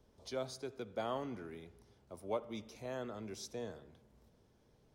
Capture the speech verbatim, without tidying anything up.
just at the boundary of what we can understand.